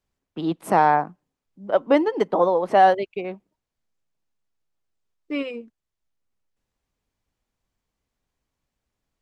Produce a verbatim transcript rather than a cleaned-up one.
pizza. v- Venden de todo, o sea, de que... Sí.